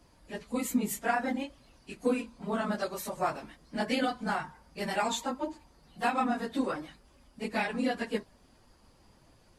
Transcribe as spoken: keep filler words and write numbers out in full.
пред кои сме исправени и кои мораме да го совладаме. На денот на Генералштабот даваме ветување дека армијата ќе